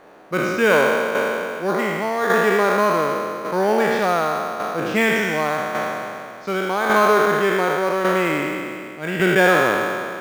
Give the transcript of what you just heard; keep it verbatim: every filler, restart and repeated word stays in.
But still, working hard to give my mother, her only child, a chance in life so that my mother could give my brother and me an even better one.